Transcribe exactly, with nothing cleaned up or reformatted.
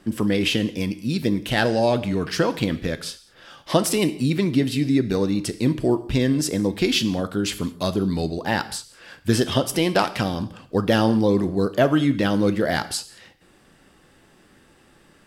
information and even catalog your trail cam pics, HuntStand even gives you the ability to import pins and location markers from other mobile apps. Visit hunt stand dot com or download wherever you download your apps.